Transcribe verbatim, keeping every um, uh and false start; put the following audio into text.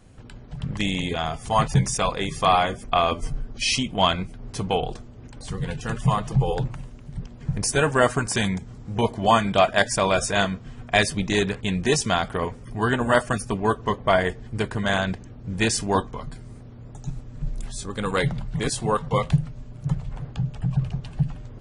the uh, font in cell A five of sheet one to bold. So we're going to turn font to bold. Instead of referencing book one dot X L S M as we did in this macro, we're going to reference the workbook by the command this workbook. So we're going to write this workbook